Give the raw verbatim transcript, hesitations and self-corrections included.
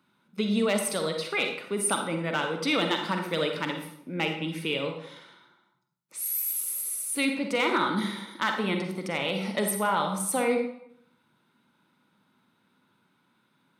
the U S dollar trick was something that I would do, and that kind of really kind of made me feel super down at the end of the day as well. So